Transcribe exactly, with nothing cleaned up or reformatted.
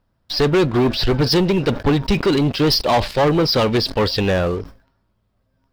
several groups representing the political interests of former service personnel.